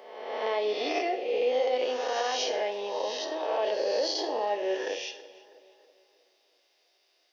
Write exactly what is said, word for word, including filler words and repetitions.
Nei wike is der ynformaasjebijeenkomsten foar de bewuste meiwurkers.